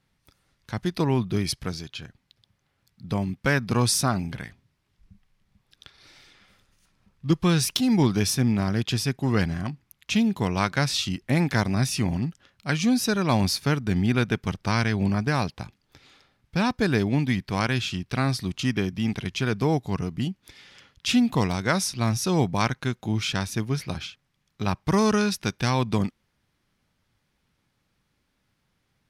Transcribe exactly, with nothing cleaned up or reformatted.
Capitolul doisprezece. Don Pedro Sangre. După schimbul de semnale ce se cuvenea, Cinco Lagas și Encarnación ajunseră la un sfert de milă depărtare una de alta. Pe apele unduitoare și translucide dintre cele două corăbii, Cinco Lagas lansă o barcă cu șase vâslași. La proră stăteau Don